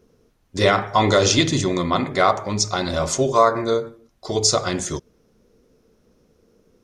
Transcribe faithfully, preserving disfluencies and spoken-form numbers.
Der engagierte junge Mann gab uns eine hervorragende kurze Einführung.